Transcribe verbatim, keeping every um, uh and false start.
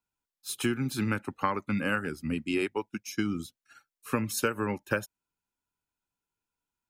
Students in metropolitan areas may be able to choose from several test